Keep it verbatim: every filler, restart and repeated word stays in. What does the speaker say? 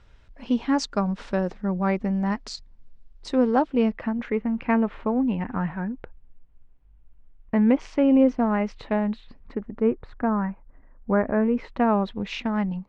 He has gone further away than that, to a lovelier country than California, I hope." And Miss Celia's eyes turned to the deep sky, where early stars were shining.